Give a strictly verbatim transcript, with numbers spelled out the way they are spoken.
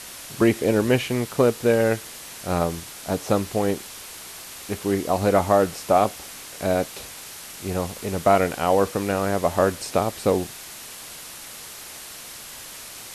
brief intermission clip there. Um, at some point, if we, I'll hit a hard stop at, you know, in about an hour from now I have a hard stop, so